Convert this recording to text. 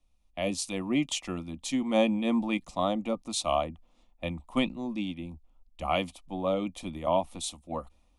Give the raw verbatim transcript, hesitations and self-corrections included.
As they reached her, the two men nimbly climbed up the side, and Quentin leading, dived below to the office of work.